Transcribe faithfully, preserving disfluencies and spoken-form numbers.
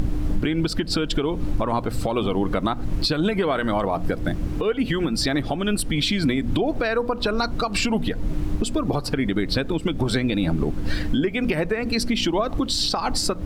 Brain biscuit search करो और वहाँ पे फॉलो ज़रूर करना। चलने के बारे में और बात करते हैं। अर्ली ह्यूमंस यानी होमिनिन स्पीशीज़ ने दो पैरों पर चलना कब शुरू किया, उस पर बहुत सारी डिबेट्स हैं, तो उसमें घुसेंगे नहीं हम लोग। लेकिन कहते हैं कि इसकी शुरुआत कुछ साठ